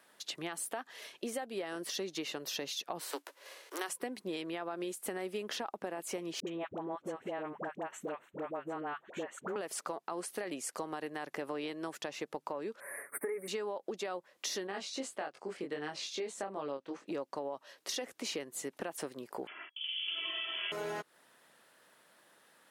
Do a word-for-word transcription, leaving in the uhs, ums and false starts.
miasta i zabijając sześćdziesiąt sześć osób. Następnie miała miejsce największa operacja niesienia pomocy ofiarom katastrof prowadzona przez Królewską Australijską Marynarkę Wojenną w czasie pokoju, w której wzięło udział trzynaście statków, jedenaście samolotów i około trzy tysiące pracowników.